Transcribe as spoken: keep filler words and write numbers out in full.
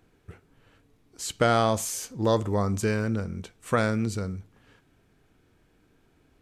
spouse, loved ones in, and friends, and